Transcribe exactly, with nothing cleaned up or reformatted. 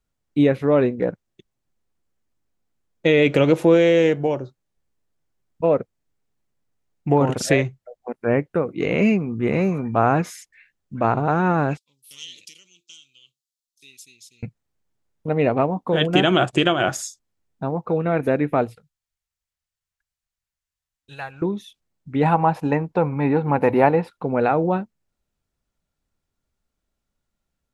y Schrödinger. Eh, creo que fue Bor. Por, Bor, sí. correcto, correcto. Bien, bien. Vas, vas. Ok, estoy remontando. Sí, sí, sí. No, mira, vamos A con ver, una, tíramelas, tíramelas. vamos con una verdadera y falsa. La luz viaja más lento en medios materiales como el agua.